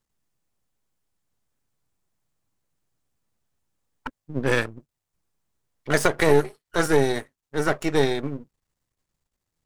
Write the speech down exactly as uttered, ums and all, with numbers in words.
De, esa que es de, es de aquí de